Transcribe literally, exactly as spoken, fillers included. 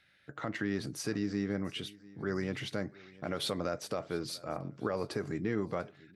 countries and cities even, which is really interesting. I know some of that stuff is um, relatively new, but